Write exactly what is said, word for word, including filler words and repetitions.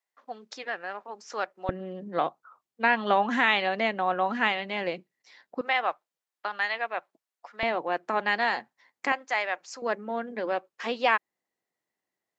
คงคิดแบบนั้นว่า คงสวดมนต์ ร้อง นั่งร้องไห้แล้วแน่นอน ร้องไห้แล้วแน่เลย คุณแม่แบบ ตอนนั้นน่ะก็แบบ คุณแม่บอกว่า ตอนนั้นน่ะกลั้นใจแบบสวดมนต์ หรือแบบพยายาม